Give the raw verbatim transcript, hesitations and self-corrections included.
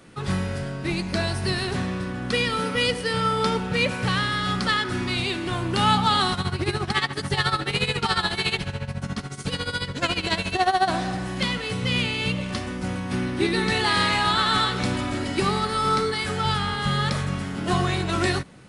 Because the real reason won't be found by me. No, no, you have to tell me what it should be. That's the very thing you can rely on. You're the only one knowing the real